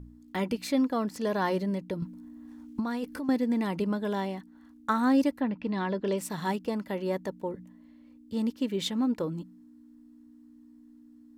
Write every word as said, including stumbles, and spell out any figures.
Addiction councillor ആയിരുന്നിട്ടും മയക്കുമരുന്നിന് അടിമകളായ ആയിരക്കണക്കിന് ആളുകളെ സഹായിക്കാൻ കഴിയാത്തപ്പോൾ എനിക്ക് വിഷമം തോന്നി.